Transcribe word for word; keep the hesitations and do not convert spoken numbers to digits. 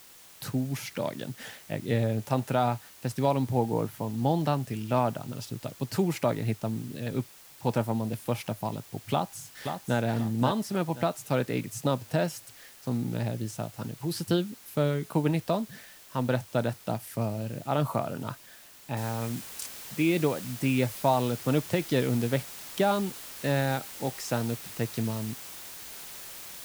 torsdagen. Eh, Tantra-festivalen pågår från måndagen till lördagen när det slutar. På torsdagen hittar, eh, upp, påträffar man det första fallet på plats. plats. När en man som är på plats tar ett eget snabbtest som eh, visar att han är positiv för covid nitton. Han berättar detta för arrangörerna. Eh, det är då det fallet man upptäcker under veckan eh, och sen upptäcker man